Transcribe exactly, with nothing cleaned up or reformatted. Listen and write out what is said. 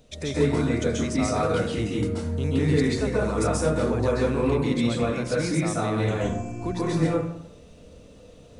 साथ रखी थी। इनके रिश्ते का खुलासा तब हुआ जब दोनों के बीच वाली तस्वीर सामने आई। कुछ दिनों